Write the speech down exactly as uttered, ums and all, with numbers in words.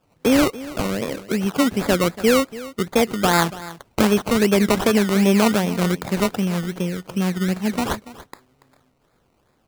Et, euh, et du coup, on peut s'adapter, peut-être, bah, investir les bonnes personnes au bon moment dans, dans les projets qu'on a envie de, qu'on a envie de mettre en place.